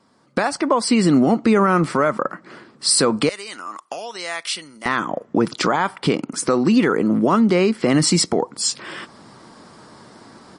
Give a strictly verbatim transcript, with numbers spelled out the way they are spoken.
Basketball season won't be around forever, so get in on all the action now with DraftKings, the leader in one-day fantasy sports.